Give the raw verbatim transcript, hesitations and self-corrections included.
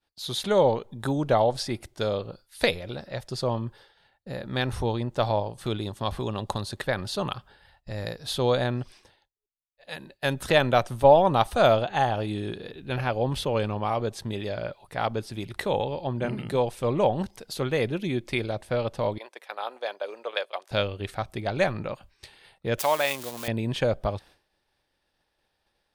så slår goda avsikter fel eftersom eh, människor inte har full information om konsekvenserna. Eh, så en, en, en trend att varna för är ju den här omsorgen om arbetsmiljö och arbetsvillkor. Om den mm. går för långt så leder det ju till att företag inte kan använda underleverantörer i fattiga länder. Jag talade en gång med en inköpare